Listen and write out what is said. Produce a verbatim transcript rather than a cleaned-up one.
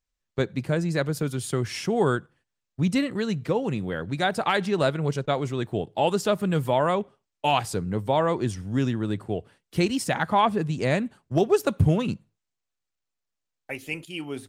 But because these episodes are so short, we didn't really go anywhere. We got to I G eleven, which I thought was really cool. All the stuff in Navarro, awesome. Navarro is really, really cool. Katie Sackhoff at the end, what was the point? I think he was